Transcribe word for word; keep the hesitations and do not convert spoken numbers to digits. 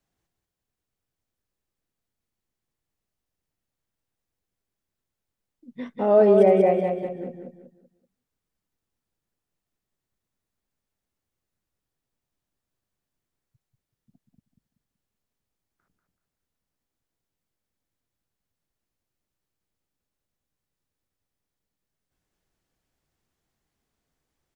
Oh iya iya iya iya. Iya.